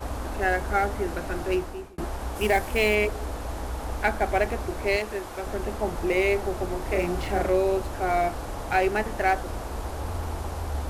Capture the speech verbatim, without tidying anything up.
quedar acá sí es bastante difícil. Mira que acá para que tú quedes es bastante complejo, como que hay mucha rosca, hay maltrato.